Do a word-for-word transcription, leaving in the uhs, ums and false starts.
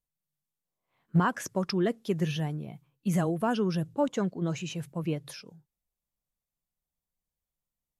Max poczuł lekkie drżenie i zauważył, że pociąg unosi się w powietrzu.